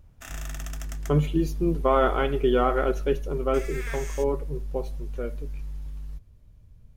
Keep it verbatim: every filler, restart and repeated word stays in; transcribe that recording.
Anschließend war er einige Jahre als Rechtsanwalt in Concord und Boston tätig.